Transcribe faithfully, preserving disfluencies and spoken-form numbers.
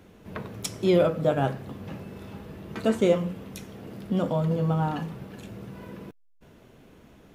Year of the Rat. Kasi noon yung mga